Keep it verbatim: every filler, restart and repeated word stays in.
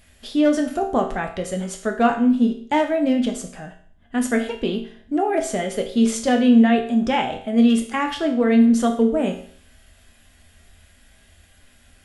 He was in football practice and has forgotten he ever knew Jessica. As for Hippie, Nora says that he's studying night and day and that he's actually worrying himself away